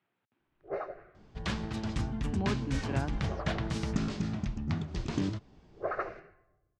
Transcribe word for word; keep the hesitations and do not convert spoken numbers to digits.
модный градус.